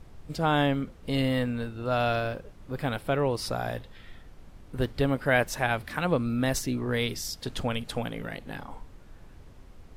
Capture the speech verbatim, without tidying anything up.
Time in the the kind of federal side, the Democrats have kind of a messy race to twenty twenty right now.